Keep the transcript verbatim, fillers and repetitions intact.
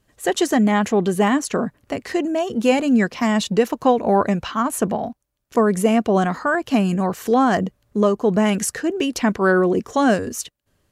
such as a natural disaster that could make getting your cash difficult or impossible. For example, in a hurricane or flood, local banks could be temporarily closed.